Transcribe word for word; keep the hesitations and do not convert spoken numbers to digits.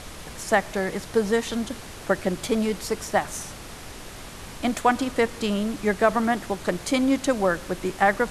sector is positioned for continued success. In twenty fifteen, your government will continue to work with the agri